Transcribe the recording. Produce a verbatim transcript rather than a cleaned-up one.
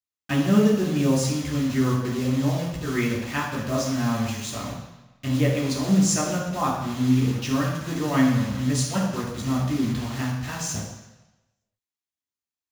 I know that the meal seemed to endure for the only period of half a dozen hours or so, and yet it was only seven o'clock when we adjourned to the drawing room, and Miss Wentworth was not due until half past seven.